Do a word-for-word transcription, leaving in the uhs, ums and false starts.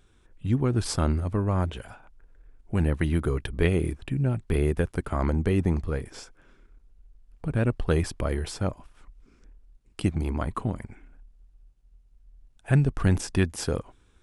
You are the son of a Raja. Whenever you go to bathe, do not bathe at the common bathing place, but at a place by yourself. Give me my coin." And the prince did so.